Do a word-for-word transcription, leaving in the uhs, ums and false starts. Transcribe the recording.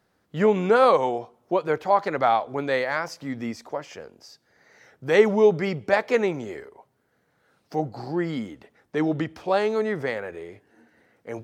You'll know what they're talking about when they ask you these questions. They will be beckoning you for greed. They will be playing on your vanity. And